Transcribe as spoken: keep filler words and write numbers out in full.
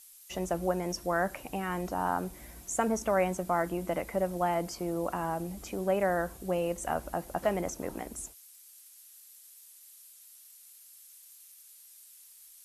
of women's work, and um, some historians have argued that it could have led to, um, to later waves of, of, of feminist movements.